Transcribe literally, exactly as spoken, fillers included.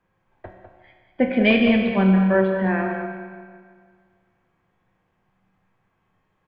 The Canadiens won the first half.